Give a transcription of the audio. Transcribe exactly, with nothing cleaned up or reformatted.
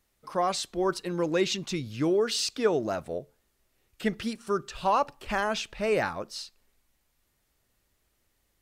across sports in relation to your skill level, compete for top cash payouts,